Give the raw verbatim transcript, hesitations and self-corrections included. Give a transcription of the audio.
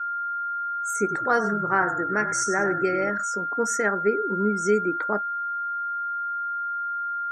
Ces trois ouvrages de Max Laeger sont conservés au musée des Trois-Pieds.